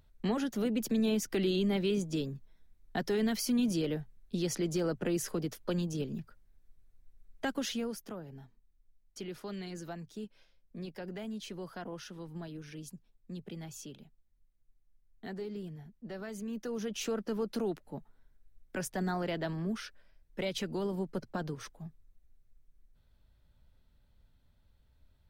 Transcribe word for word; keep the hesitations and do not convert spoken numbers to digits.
может выбить меня из колеи на весь день, а то и на всю неделю, если дело происходит в понедельник. Так уж я устроена. Телефонные звонки никогда ничего хорошего в мою жизнь не приносили. «Аделина, да возьми ты уже чёртову трубку!» — простонал рядом муж, пряча голову под подушку.